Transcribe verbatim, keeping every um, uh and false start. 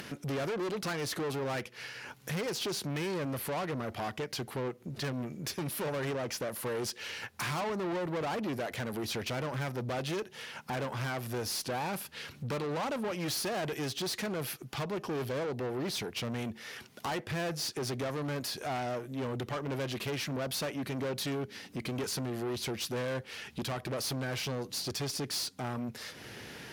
The other little tiny schools are like, hey, it's just me and the frog in my pocket, to quote Tim, Tim Fuller. He likes that phrase. How in the world would I do that kind of research? I don't have the budget. I don't have the staff. But a lot of what you said is just kind of publicly available research. I mean, I P E D S is a government, uh, you know, Department of Education website you can go to. You can get some of your research there. You talked about some national statistics. Um,